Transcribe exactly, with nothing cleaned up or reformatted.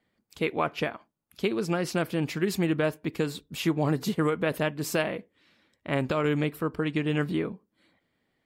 Kate Wachow. Kate was nice enough to introduce me to Beth because she wanted to hear what Beth had to say and thought it would make for a pretty good interview.